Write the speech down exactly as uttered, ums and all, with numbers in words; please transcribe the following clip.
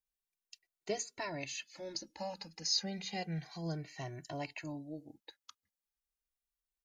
This parish forms a part of the Swineshead and Holland Fen electoral ward.